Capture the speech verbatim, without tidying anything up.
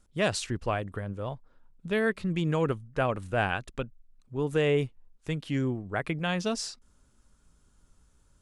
Yes, replied Granville. There can be no doubt of that, but will they think you recognize us?